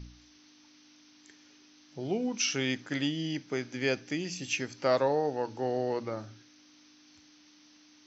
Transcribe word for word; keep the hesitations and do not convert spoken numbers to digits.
лучшие клипы две тысячи второго года